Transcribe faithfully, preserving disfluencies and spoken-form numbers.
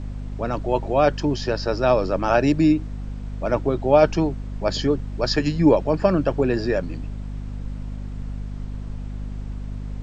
wanakuwako watu siasa zao za magharibi, wanakuweko watu wasio wasiojijua. Kwa mfano nitakuelezea mimi.